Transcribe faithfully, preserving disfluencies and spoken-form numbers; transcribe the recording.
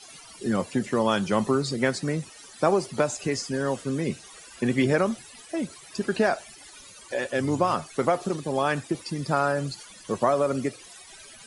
you know, future line jumpers against me, that was the best case scenario for me. And if he hit them, hey, tip your cap and, and move on. But if I put him at the line fifteen times, or if I let him get